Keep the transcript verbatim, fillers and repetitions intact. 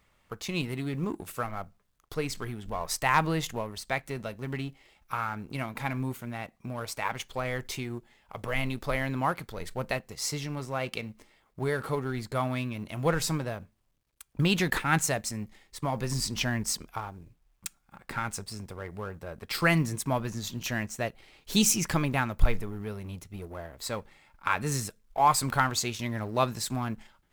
opportunity that he would move from a place where he was well established, well respected, like Liberty, um, you know, and kind of move from that more established player to a brand new player in the marketplace. What that decision was like, and where Coteries going, and, and what are some of the major concepts in small business insurance. Um, uh, concepts isn't the right word. The the trends in small business insurance that he sees coming down the pipe that we really need to be aware of. So uh, this is awesome conversation. You're gonna love this one.